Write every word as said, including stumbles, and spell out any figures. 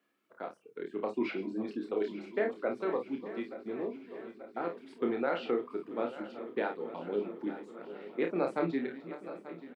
касты. То есть вы послушали, мы занесли сто восемьдесят пять, в конце у вас будет десять минут от вспоминашек двадцать пятого, по-моему, выпуска. И это на самом деле